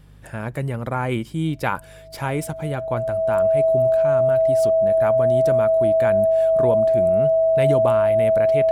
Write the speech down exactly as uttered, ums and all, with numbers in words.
หากันอย่างไรที่จะใช้ทรัพยากรต่างๆให้คุ้มค่ามากที่สุดนะครับวันนี้จะมาคุยกันรวมถึงนโยบายในประเทศ